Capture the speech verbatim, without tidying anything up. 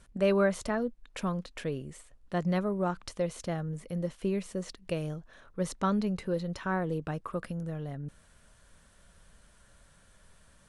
They were stout-trunked trees that never rocked their stems in the fiercest gale, responding to it entirely by crooking their limbs.